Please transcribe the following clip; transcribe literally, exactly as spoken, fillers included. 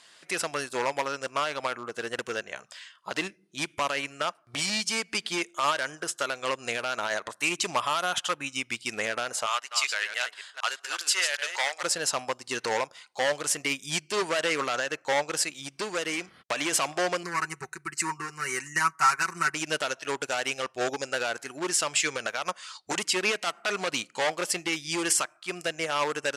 സംബന്ധിച്ചോളം വളരെ നിർണായകമായിട്ടുള്ള തെരഞ്ഞെടുപ്പ് തന്നെയാണ്. അതിൽ ഈ പറയുന്ന ബി ജെ പിക്ക് ആ രണ്ട് സ്ഥലങ്ങളും നേടാനായാൽ, പ്രത്യേകിച്ച് മഹാരാഷ്ട്ര ബി ജെ പിക്ക് നേടാൻ സാധിച്ചു കഴിഞ്ഞാൽ അത് തീർച്ചയായിട്ടും കോൺഗ്രസിനെ സംബന്ധിച്ചിടത്തോളം കോൺഗ്രസിന്റെ ഇതുവരെയുള്ള, അതായത് കോൺഗ്രസ് ഇതുവരെയും വലിയ സംഭവം എന്ന് പറഞ്ഞ് പൊക്കിപ്പിടിച്ചുകൊണ്ടുവന്ന എല്ലാം തകർന്നടിയുന്ന തലത്തിലോട്ട് കാര്യങ്ങൾ പോകുമെന്ന കാര്യത്തിൽ ഒരു സംശയവും വേണ്ട. കാരണം ഒരു ചെറിയ തട്ടൽ മതി കോൺഗ്രസിന്റെ ഈ ഒരു സഖ്യം തന്നെ ആ ഒരു തരത്തിൽ